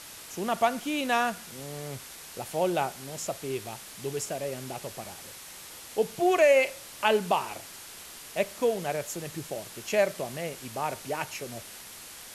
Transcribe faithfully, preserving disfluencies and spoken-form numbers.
Su una panchina? Mm, la folla non sapeva dove sarei andato a parare. Oppure al bar? Ecco una reazione più forte. Certo, a me i bar piacciono,